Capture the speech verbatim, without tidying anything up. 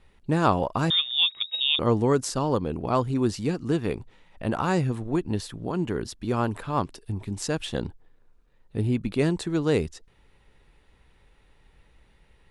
Now I our Lord Solomon while he was yet living, and I have witnessed wonders beyond compt and conception. And he began to relate